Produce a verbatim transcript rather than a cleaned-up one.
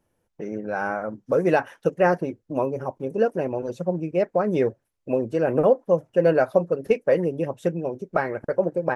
Thì là bởi vì là thực ra thì mọi người học những cái lớp này mọi người sẽ không ghi ghép quá nhiều, mọi người chỉ là nốt thôi, cho nên là không cần thiết phải như, như học sinh ngồi trước bàn là phải có một cái bàn